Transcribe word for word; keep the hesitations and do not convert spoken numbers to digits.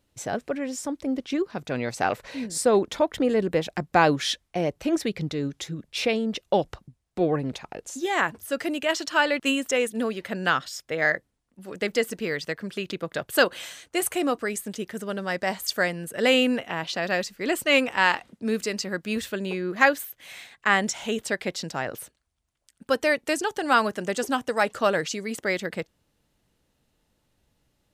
yourself, but it is something that you have done yourself. Mm. So talk to me a little bit about uh, things we can do to change up boring tiles. Yeah. So can you get a tiler these days? No, you cannot. They are They've disappeared. They're completely booked up. So this came up recently because one of my best friends, Elaine, uh, shout out if you're listening, uh, moved into her beautiful new house and hates her kitchen tiles. But there, there's nothing wrong with them. They're just not the right colour. She resprayed her kitchen.